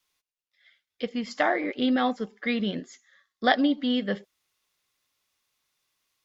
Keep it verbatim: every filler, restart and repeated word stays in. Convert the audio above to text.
If you start your emails with greetings, let me be the